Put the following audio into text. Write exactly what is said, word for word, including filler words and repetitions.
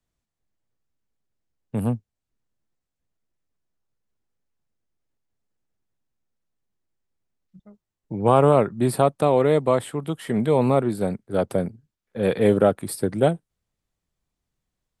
Hı hı. Var var. Biz hatta oraya başvurduk şimdi. Onlar bizden zaten e, evrak istediler.